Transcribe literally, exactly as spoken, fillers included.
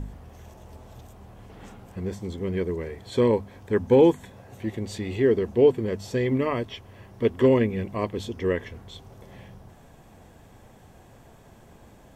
and this one's going the other way. So they're both, if you can see here, they're both in that same notch, but going in opposite directions.